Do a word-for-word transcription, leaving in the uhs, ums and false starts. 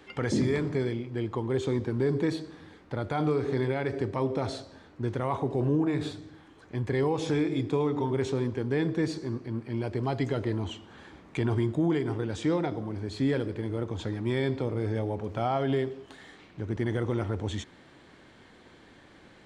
presidente del, del Congreso de Intendentes, tratando de generar este, pautas de trabajo comunes entre O C E y todo el Congreso de Intendentes en, en, en la temática que nos, que nos vincula y nos relaciona, como les decía, lo que tiene que ver con saneamiento, redes de agua potable, lo que tiene que ver con la reposición.